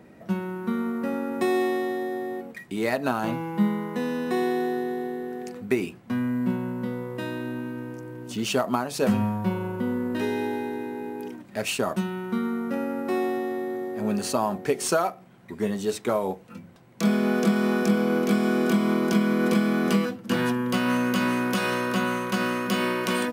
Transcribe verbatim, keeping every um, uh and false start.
E add nine, B, G sharp minor seven, F sharp. And when the song picks up, we're going to just go